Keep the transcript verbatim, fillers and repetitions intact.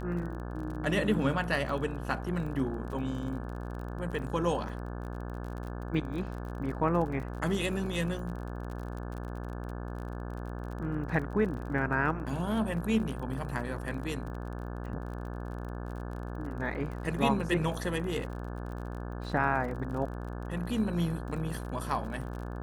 อันนี้อันนี้ผมไม่มั่นใจเอาเป็นสัตว์ที่มันอยู่ตรงมันเป็นขั้วโลกอ่ะหมีหมีขั้วโลกไงอ่ะมีอันนึงมีอันนึงอืมแพนกวินแมวน้ำอ๋อแพนกวินนี่ผมมีคำถามเกี่ยวกับแพนกวินไหนแพนกวินมันเป็นนกใช่ไหมพี่ใช่เป็นนกแพนกวินมันมีมันมีหัวเข่าไหม